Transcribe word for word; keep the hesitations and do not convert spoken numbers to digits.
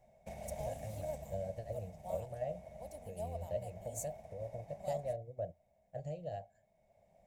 uh, thể hiện thoải mái, thì thể hiện phong cách của phong cách cá nhân của mình. Anh thấy là